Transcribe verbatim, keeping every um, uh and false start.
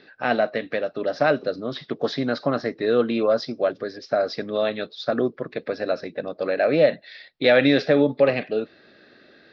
a las temperaturas altas, ¿no? Si tú cocinas con aceite de olivas, igual pues estás haciendo daño a tu salud porque pues el aceite no tolera bien. Y ha venido este boom, por ejemplo, de